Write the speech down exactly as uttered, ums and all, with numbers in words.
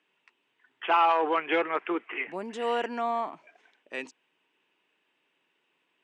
Ciao, buongiorno a tutti. Buongiorno.